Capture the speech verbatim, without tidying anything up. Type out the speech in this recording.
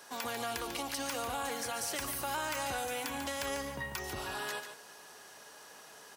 When I look into your eyes, I see fire in there.